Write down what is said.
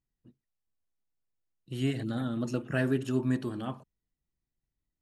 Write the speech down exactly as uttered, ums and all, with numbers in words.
ये है ना, मतलब प्राइवेट जॉब में तो है ना,